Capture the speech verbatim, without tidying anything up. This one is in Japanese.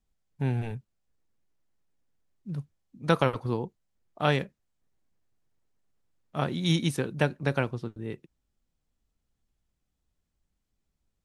うん。だ、だからこそ、あ、いや、あ、いい、いいっすよ。だ、だからこそで。